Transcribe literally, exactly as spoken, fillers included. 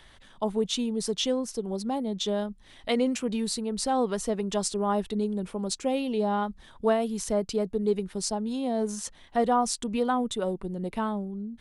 of which he, Mister Chilston, was manager, and introducing himself as having just arrived in England from Australia, where he said he had been living for some years, had asked to be allowed to open an account.